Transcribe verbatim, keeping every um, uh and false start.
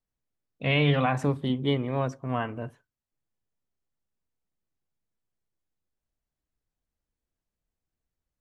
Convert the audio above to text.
Hey, hola Sofi, bien, ¿y vos cómo andas?